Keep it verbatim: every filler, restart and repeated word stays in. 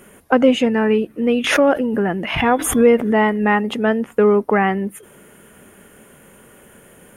Additionally, Nature England helps with land management through grants.